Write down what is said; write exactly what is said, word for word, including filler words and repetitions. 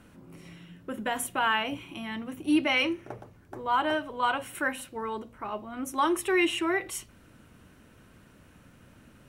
with Best Buy and with eBay. A lot of, a lot of first world problems. Long story short,